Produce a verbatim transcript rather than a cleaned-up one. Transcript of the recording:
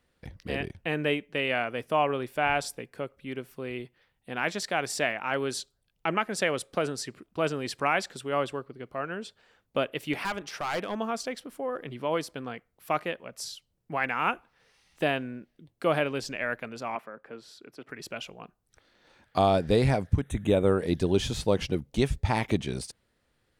maybe. And, and they they uh, they thaw really fast. They cook beautifully. And I just got to say, I was I'm not going to say I was pleasantly pleasantly surprised because we always work with good partners. But if you haven't tried Omaha Steaks before and you've always been like, fuck it, let's why not? Then go ahead and listen to Eric on this offer because it's a pretty special one. Uh, they have put together a delicious selection of gift packages